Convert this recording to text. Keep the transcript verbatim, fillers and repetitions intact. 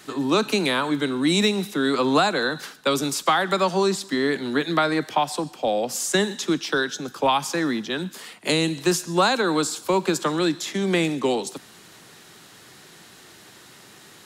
looking at, we've been reading through a letter that was inspired by the Holy Spirit and written by the Apostle Paul, sent to a church in the Colossae region. And this letter was focused on really two main goals.